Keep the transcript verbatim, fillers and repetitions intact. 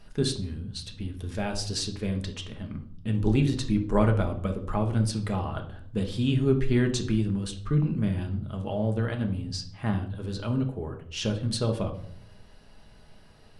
this news to be of the vastest advantage to him, and believed it to be brought about by the providence of God, that he who appeared to be the most prudent man of all their enemies had, of his own accord, shut himself up